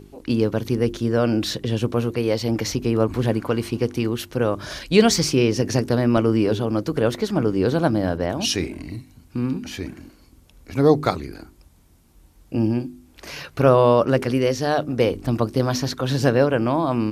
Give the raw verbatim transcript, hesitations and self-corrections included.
i a partir d'aquí, doncs, jo suposo que hi ha gent que sí que hi vol posar-hi qualificatius, però jo no sé si és exactament melodiosa o no. Tu creus que és melodiosa la meva veu? Sí, mm? sí. És una veu càlida. Mm-hmm. Però la calidesa, bé, tampoc té masses coses a veure, no?, amb,